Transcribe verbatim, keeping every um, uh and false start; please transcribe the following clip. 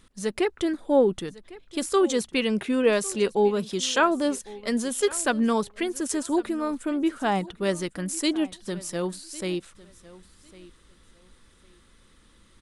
The captain halted. His soldiers peering curiously over his shoulders, and the six sub-North princesses looking on from behind, where they considered themselves safe.